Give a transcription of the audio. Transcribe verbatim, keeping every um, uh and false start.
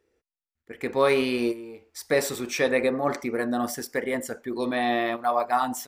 Perché poi spesso succede che molti prendano questa esperienza più come una vacanza